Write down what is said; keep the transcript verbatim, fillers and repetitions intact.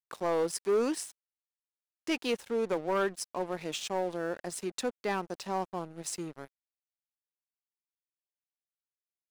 clothes goose?" Dickie threw the words over his shoulder as he took down the telephone receiver.